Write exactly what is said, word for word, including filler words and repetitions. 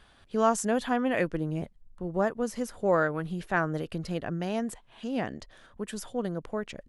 He lost no time in opening it, but what was his horror when he found that it contained a man's hand, which was holding a portrait.